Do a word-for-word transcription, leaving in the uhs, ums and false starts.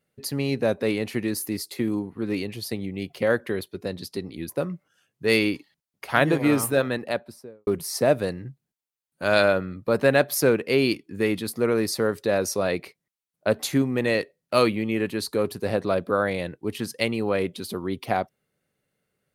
to me that they introduced these two really interesting, unique characters, but then just didn't use them. They kind yeah. of used them in episode seven, um, but then episode eight, they just literally served as like a two minute, oh, you need to just go to the head librarian, which is anyway just a recap